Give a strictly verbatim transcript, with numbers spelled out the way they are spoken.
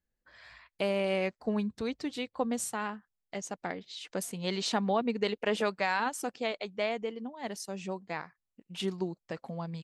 é, com o intuito de começar essa parte. Tipo assim, ele chamou o amigo dele pra jogar, só que a, a ideia dele não era só jogar de luta com o amigo.